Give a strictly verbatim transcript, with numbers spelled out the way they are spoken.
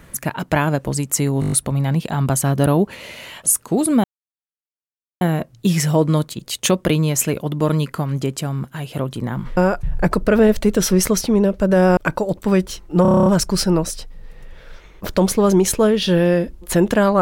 a práve pozíciu spomínaných ambasádorov. Skúsme ich zhodnotiť, čo priniesli odborníkom, deťom a ich rodinám. A ako prvé v tejto súvislosti mi napadá ako odpoveď nová skúsenosť. V tom slova zmysle, že centrála